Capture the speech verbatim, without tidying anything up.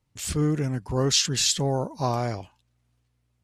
Food in a grocery store aisle.